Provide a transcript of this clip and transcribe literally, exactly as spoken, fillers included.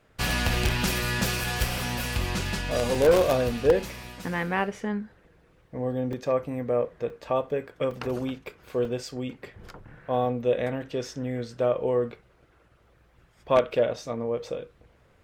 Uh, hello, I'm Vic. And I'm Madison. And we're going to be talking about the topic of the week for this week on the anarchist news dot org podcast on the website.